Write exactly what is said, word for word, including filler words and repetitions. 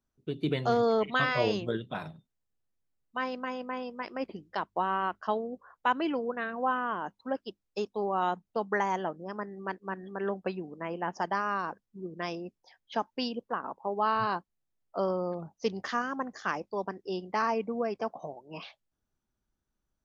ที่ที่เป็นเออไม่เขาโตด้วยหรือเปล่าไม่ไม่ไม่ไม่ไม่ถึงกับว่าเขาปาไม่รู้นะว่าธุรกิจไอตัวตัวแบรนด์เหล่านี้มันมันมันมันลงไปอยู่ใน Lazada อยู่ใน Shopee หรือเปล่าเพราะว่าเออสินค้ามันขายตัวมันเองได้ด้วยเจ้าของไง